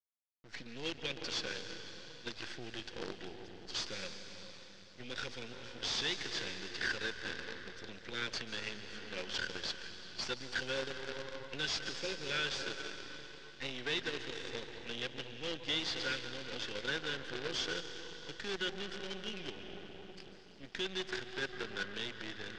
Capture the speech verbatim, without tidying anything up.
hoef je nooit bang te zijn dat je voor dit oordeel te staan. Je mag ervan verzekerd zijn dat je gered bent, dat er een plaats in de hemel voor jou is gereserveerd. Is dat niet geweldig? En als je toevallig luistert en je weet ook nog, maar je hebt nog nooit Jezus aangenomen als jouw redder en verlosser, dan kun je dat nu gewoon doen, joh. Je kunt dit gebed dan naar meebidden